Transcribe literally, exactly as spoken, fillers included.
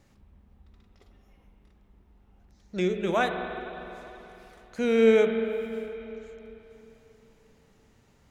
หรือหรือว่าคือ